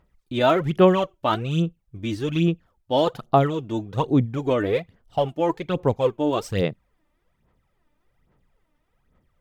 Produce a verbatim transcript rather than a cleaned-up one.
ইয়াৰ ভিতৰত পানী, বিজুলী, পথ আৰু দুগ্ধ উদ্যোগৰে সম্পৰ্কিত প্ৰকল্পও আছে।